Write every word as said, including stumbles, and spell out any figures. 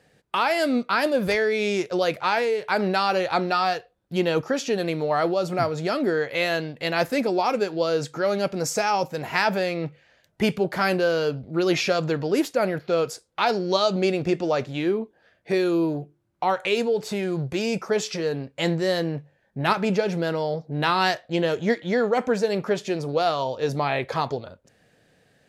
I am, I'm a very, like, I, I'm not a, I'm not, you know, Christian anymore. I was when I was younger. And, and I think a lot of it was growing up in the South and having people kind of really shove their beliefs down your throats. I love meeting people like you who are able to be Christian and then not be judgmental, not, you know, you're, you're representing Christians well is my compliment.